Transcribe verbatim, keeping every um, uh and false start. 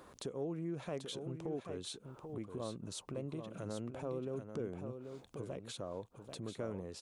To all you hags and paupers, we grant the splendid and unparalleled boon of exile to Magones.